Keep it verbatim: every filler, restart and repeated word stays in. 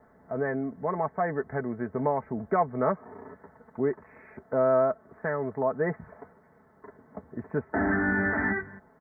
And then one of my favourite pedals is the Marshall Governor, which uh, sounds like this. It's just